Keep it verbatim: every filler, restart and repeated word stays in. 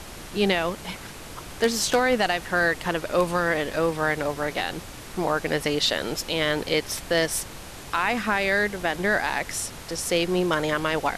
you know, there's a story that I've heard kind of over and over and over again from organizations, and it's this: I hired vendor X to save me money on my wi-